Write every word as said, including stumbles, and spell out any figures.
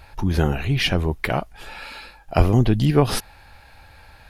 Il épouse un riche avocat avant de divorcer.